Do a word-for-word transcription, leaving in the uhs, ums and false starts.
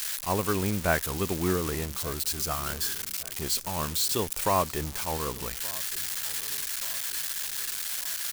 Oliver leaned back a little wearily and closed his eyes. His arms still throbbed intolerably.